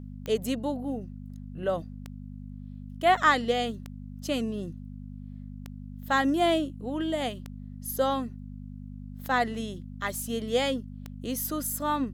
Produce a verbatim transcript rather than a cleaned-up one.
edibugu lọ ke aliẹ cheni famiẹ ulẹ sọm fali asieliẹ isusọm